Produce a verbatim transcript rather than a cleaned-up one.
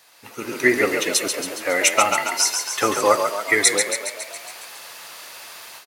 included three villages within the parish boundaries: Towthorpe, Earswick,